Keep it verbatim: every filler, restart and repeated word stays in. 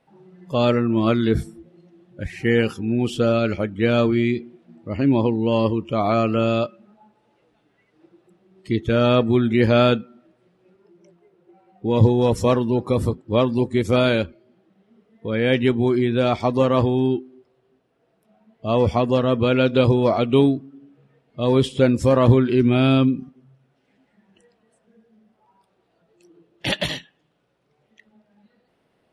قال المؤلف الشيخ موسى الحجاوي رحمه الله تعالى: كتاب الجهاد، وهو فرض فرض كفاية، ويجب إذا حضره أو حضر بلده عدو أو استنفره الإمام